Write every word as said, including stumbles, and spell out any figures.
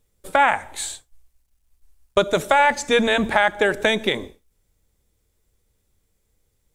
facts. But the facts didn't impact their thinking.